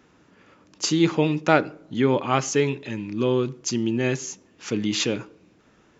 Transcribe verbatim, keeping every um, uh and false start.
Chee Hong Tat Yeo Ah Seng and Low Jimenez Felicia